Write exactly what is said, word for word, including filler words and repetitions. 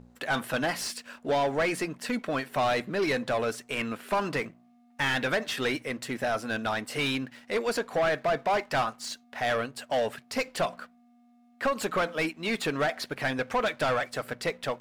and finessed while raising two point five million dollars in funding. And eventually, in two thousand nineteen, it was acquired by ByteDance, parent of TikTok. Consequently, Newton Rex became the product director for TikTok